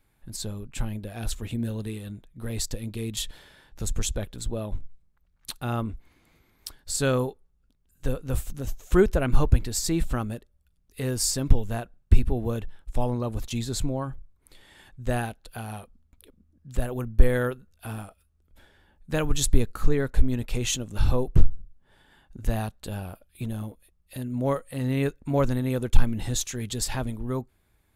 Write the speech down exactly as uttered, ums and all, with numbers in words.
And so trying to ask for humility and grace to engage those perspectives well. Um, so the, the, the fruit that I'm hoping to see from it is simple, that people would fall in love with Jesus more, that uh, that it would bear, uh, that it would just be a clear communication of the hope that, uh, you know, and more, any, more than any other time in history, just having real